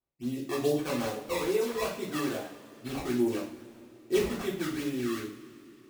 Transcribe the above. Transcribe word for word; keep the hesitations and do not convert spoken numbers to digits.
e o Bolsonaro. É eu e a figura de Lula. Esse tipo de